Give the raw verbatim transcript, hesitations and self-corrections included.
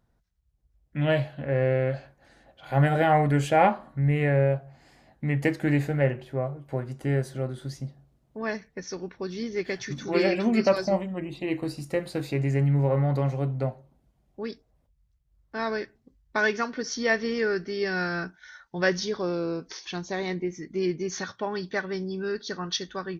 Ouais, euh, je ramènerai un ou deux chats, mais, euh, mais peut-être que des femelles, tu vois, pour éviter euh, ce genre de soucis. Ouais, qu'elles se reproduisent et qu'elles tuent tous Ouais, les, tous j'avoue que j'ai les pas trop oiseaux. envie de modifier l'écosystème, sauf s'il y a des animaux vraiment dangereux dedans. Oui. Ah ouais. Par exemple, s'il y avait euh, des, euh, on va dire, euh, pff, j'en sais rien, des, des, des serpents hyper venimeux qui rentrent chez toi